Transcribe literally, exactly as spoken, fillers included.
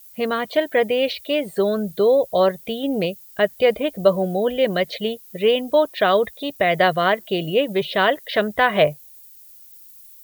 हिमाचल प्रदेश के ज़ोन दो और तीन में अत्यधिक बहुमूल्य मछली रेनबो ट्राउट की पैदावार के लिए विशाल क्षमता है।